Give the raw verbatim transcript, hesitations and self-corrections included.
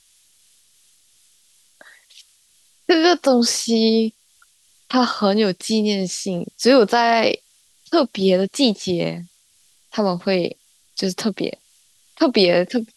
这个东西它很有纪念性，只有在特别的季节，他们会就是特别特别特